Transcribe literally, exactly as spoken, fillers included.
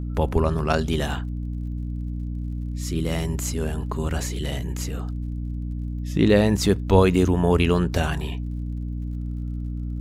popolano l'aldilà. Silenzio e ancora silenzio. Silenzio e poi dei rumori lontani.